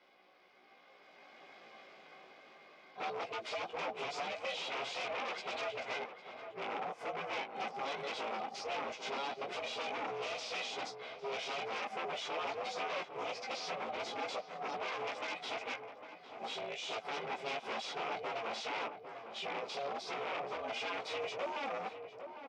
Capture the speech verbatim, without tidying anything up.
She